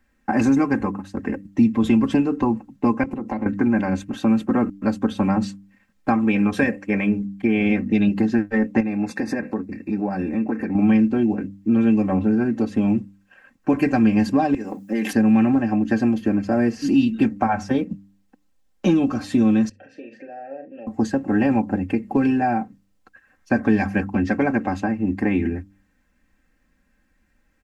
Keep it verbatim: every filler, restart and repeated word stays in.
Ah, eso es lo que toca, o sea, te- tipo cien por ciento to- toca tratar de entender a las personas, pero las personas también, no sé, tienen que, tienen que ser, tenemos que ser, porque igual en cualquier momento, igual nos encontramos en esa situación, porque también es válido. El ser humano maneja muchas emociones a veces y que pase en ocasiones así aislada no fuese problema, pero es que con la, o sea, con la frecuencia con la que pasa es increíble.